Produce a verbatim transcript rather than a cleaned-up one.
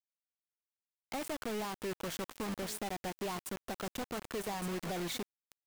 Ezek a játékosok fontos szerepet játszottak a csapat közelmúltbeli